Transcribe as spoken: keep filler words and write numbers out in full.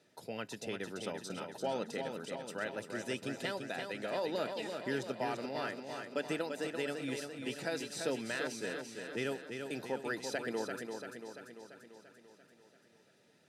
quantitative, quantitative results and not qualitative results, right? Like, because they can count that. They go, oh, look, here's the bottom line. But they don't, they, they don't use, because it's so massive, they don't incorporate second order.